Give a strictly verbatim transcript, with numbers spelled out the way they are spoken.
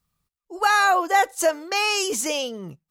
Wow, that's amazing!